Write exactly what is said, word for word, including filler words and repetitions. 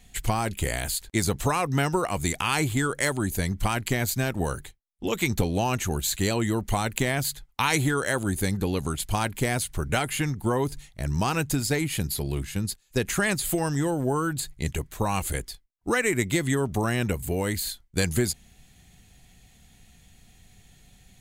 Podcast is a proud member of the I Hear Everything Podcast Network. Looking to launch or scale your podcast? I Hear Everything delivers podcast production, growth, and monetization solutions that transform your words into profit. Ready to give your brand a voice? Then visit